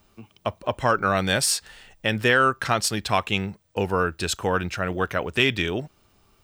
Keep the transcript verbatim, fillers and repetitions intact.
a, a partner on this, and they're constantly talking over Discord and trying to work out what they do.